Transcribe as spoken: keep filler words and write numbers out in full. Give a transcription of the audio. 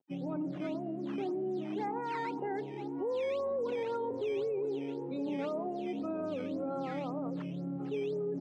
One broken shepherd who will be king over us.